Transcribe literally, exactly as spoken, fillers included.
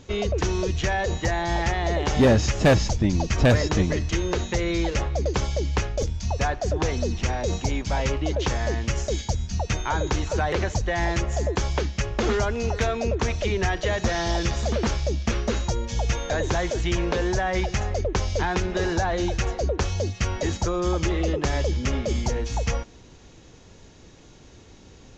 Yes, testing, testing. When everything fail, that's when Jah gave I the chance. And this like a stance. Run, come quick in a Jah dance. Cause I've seen the light, and the light is coming at me, yes.